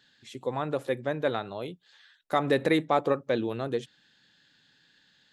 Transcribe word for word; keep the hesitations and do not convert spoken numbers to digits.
și comandă frecvent de la noi, cam de trei patru ori pe lună, deci